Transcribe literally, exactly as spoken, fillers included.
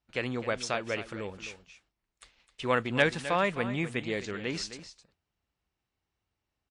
getting your website ready for launch. If you want to be notified when new videos are released,